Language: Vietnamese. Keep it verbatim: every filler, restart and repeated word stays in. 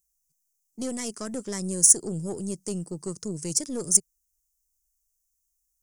Điều này có được là nhờ sự ủng hộ nhiệt tình của cược thủ về chất lượng dịch